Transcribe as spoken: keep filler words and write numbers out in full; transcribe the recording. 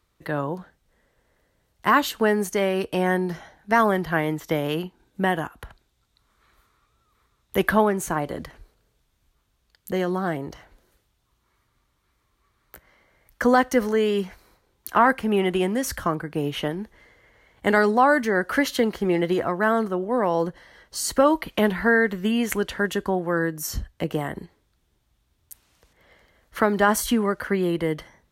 ago, Ash Wednesday and Valentine's Day met up. They coincided. They aligned. Collectively, our community in this congregation and our larger Christian community around the world spoke and heard these liturgical words again. From dust you were created,